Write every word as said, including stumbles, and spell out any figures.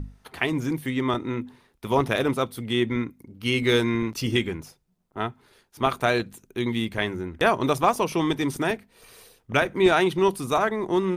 keinen Sinn für jemanden, Davante Adams abzugeben gegen T. Higgins. Ja? Das macht halt irgendwie keinen Sinn. Ja, und das war's auch schon mit dem Snack. Bleibt mir eigentlich nur noch zu sagen und